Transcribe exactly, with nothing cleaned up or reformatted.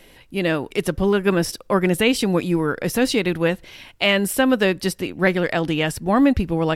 you know, it's a polygamist organization, what you were associated with. And some of the just the regular L D S Mormon people were like,